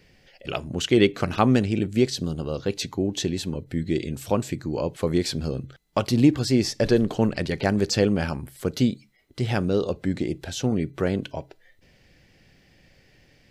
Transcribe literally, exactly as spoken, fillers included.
eller måske det ikke kun ham, men hele virksomheden har været rigtig gode til ligesom at bygge en frontfigur op for virksomheden. Og det er lige præcis af den grund, at jeg gerne vil tale med ham, fordi det her med at bygge et personligt brand op,